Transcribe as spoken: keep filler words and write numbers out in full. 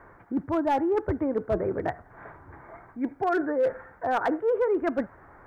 இப்போது அறியப்பட்டு இருப்பதை விட இப்பொழுது அங்கீகரிக்கப்பட்ட